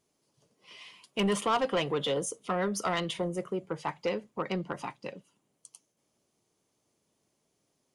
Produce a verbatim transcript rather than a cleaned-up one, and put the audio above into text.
In the Slavic languages, verbs are intrinsically perfective or imperfective.